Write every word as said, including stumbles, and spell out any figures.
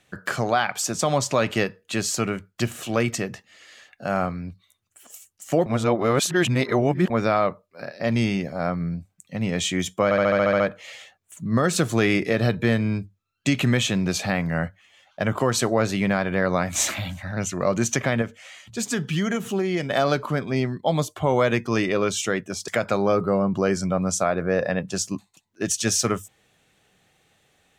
collapsed. It's almost like it just sort of deflated. Um, for was it will be without any um, any issues, but, but mercifully, it had been decommissioned, this hangar. And of course, it was a United Airlines hangar as well, just to kind of, just to beautifully and eloquently, almost poetically illustrate this. It's got the logo emblazoned on the side of it, and it just, it's just sort of